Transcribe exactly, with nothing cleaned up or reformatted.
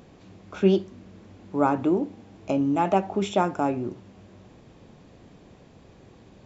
Crepe Ladoo and Nanakusa Gayu